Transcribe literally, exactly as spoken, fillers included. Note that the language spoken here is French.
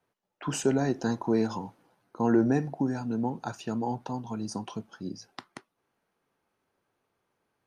Tout cela est incohérent, quand le même gouvernement affirme entendre les entreprises.